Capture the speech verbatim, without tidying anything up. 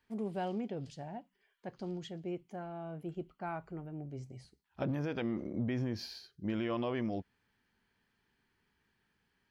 budu velmi dobře, tak to může být výhybka k novému biznisu. A dnes je ten biznis miliónový,